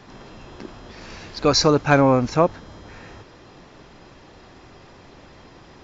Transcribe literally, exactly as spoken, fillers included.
It's got a solar panel on top.